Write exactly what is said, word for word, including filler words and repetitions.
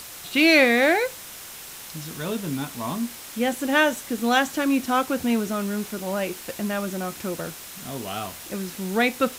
Year. Has it really been that long? Yes, it has, because the last time you talked with me was on Room for the Life, and that was in October. Oh, wow. It was right before